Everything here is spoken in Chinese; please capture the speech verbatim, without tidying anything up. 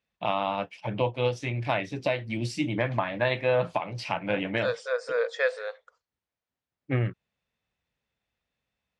啊、很多歌星他也是在游戏里面买那个房产的，有没有？是是是，确实。嗯，